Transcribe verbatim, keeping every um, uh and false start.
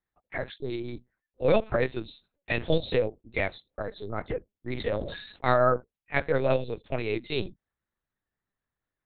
actually oil prices and wholesale gas prices, not yet retail, are at their levels of twenty eighteen.